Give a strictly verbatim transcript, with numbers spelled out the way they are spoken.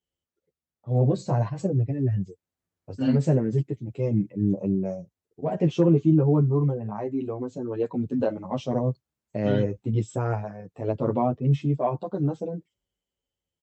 هو بص على حسب المكان اللي هنزله. بس انا امم. مثلا لو نزلت في مكان ال ال وقت الشغل فيه اللي هو النورمال العادي، اللي هو مثلا وليكن بتبدأ من عشرة، امم. آه تيجي الساعة تلاتة اربعة تمشي، فأعتقد مثلا